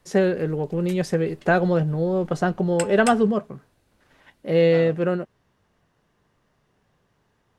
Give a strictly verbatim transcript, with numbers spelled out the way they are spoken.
ese, el Goku niño se ve, estaba como desnudo, pasaban como, era más de humor, pues. Eh, Claro. pero no,